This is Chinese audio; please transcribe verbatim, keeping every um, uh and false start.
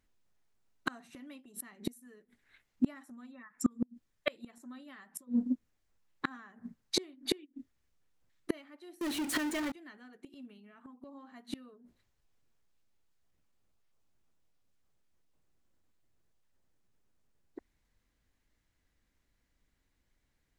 呃，选美比赛就是亚什么亚洲，对，亚什么亚洲啊，剧剧，对，他就是去参加，他就拿到了第一名，然后过后他就